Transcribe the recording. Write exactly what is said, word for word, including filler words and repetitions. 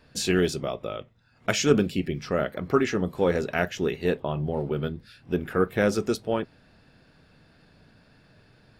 serious about that. I should have been keeping track. I'm pretty sure McCoy has actually hit on more women than Kirk has at this point.